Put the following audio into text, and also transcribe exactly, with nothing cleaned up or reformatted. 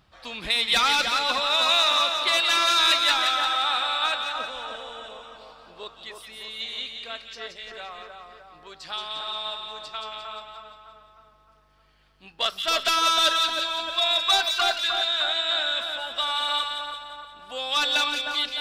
तुम्हें याद हो कि ना याद हो, वो किसी का चेहरा बुझा बुझा, बसदार वो बसद फुगा, वो अलम की